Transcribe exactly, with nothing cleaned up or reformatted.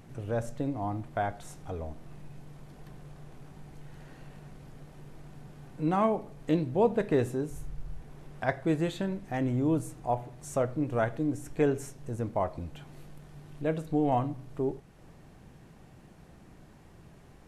resting on facts alone. Now, in both the cases, acquisition and use of certain writing skills is important. Let us move on to